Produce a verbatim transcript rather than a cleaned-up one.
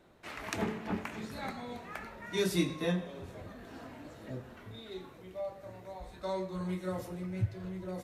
Io sitte? Qui mi battono cose, tolgono microfoni, mettono microfoni.